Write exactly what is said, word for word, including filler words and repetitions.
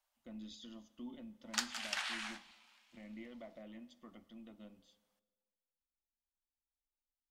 consisted of two entrenched batteries with grenadier battalions protecting the guns.